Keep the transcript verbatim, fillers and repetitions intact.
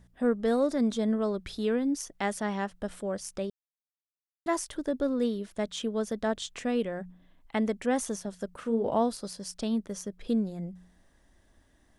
her build and general appearance, as I have before stated, led us to the belief that she was a Dutch trader, and the dresses of the crew also sustained this opinion.